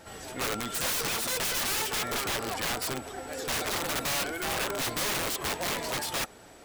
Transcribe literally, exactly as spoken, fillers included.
We got a new truck Johnson.